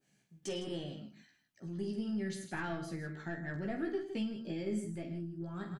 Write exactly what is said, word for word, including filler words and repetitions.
dating, leaving your spouse or your partner, whatever the thing is that you want